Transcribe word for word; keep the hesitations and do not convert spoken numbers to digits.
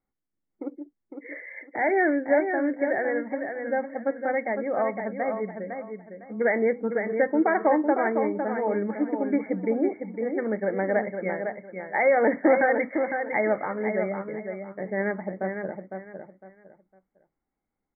ايوه بالظبط، عامل كده. انا بحب انا بحب اتفرج عليه اه بحبها جدا. بيبقى ان يسمع بس اكون بعرف اقوم طبعا، يعني فاهمه المحيط يكون بيحبني عشان ما اغرقش يعني. ايوه ايوه ببقى عامله زيها عشان انا بحبها بصراحه.